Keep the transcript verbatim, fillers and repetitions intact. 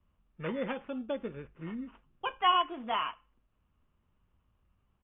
May I have some beverages, please? What the heck is that?